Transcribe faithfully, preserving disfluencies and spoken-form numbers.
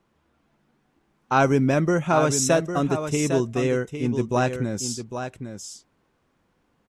I remember how I, I sat on the table there the table in the blackness. In the blackness.